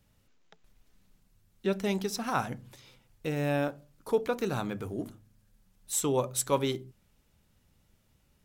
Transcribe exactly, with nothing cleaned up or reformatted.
Jag tänker så här. Eh, kopplat till det här med behov så ska vi